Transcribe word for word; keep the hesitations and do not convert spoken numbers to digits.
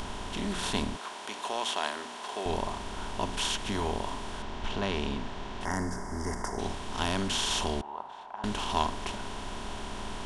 Do you think because I am poor, obscure, plain, and little, I am soulless and heartless?